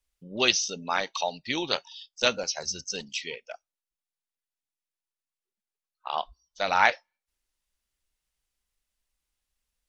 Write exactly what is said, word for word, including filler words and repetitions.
with my computer， 这个才是正确的。好，再来。